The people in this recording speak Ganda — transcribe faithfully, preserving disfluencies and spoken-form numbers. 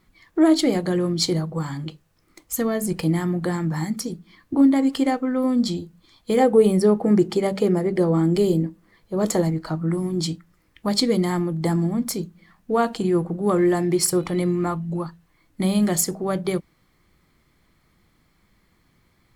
Lwaki oyagala omukira gwange? Ssewazike n'amugamba nti gundabikira bulungi era guyinza okumbikirako emabega wange eno ewatalabika bulungi. Wakibe n'amuddamu nti waakiri okuguwalula mu bisooto ne mu maggwa naye nga sikuwadde